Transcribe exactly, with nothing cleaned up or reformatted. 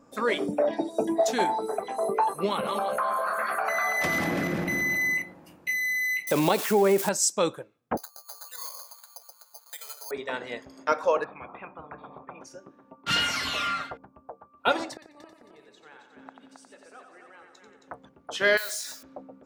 Three, two, one, on. The microwave has spoken. What are you down here? I called it my pimpin' pizza. I was expecting nothing from you this round. You need to step it up. We're in round two. Cheers.